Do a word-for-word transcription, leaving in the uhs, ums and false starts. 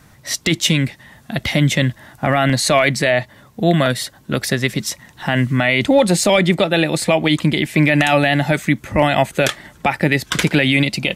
stitching attention around the sides there. Almost looks as if it's handmade. Towards the side, you've got the little slot where you can get your fingernail in and hopefully pry off the back of this particular unit to get